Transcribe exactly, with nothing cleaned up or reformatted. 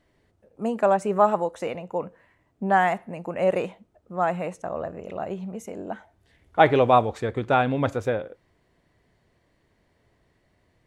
Minkälaisia vahvuuksia niin kun näet niin kun eri vaiheista olevilla ihmisillä? Kaikilla on vahvuuksia. Kyllä tämä mun mielestä se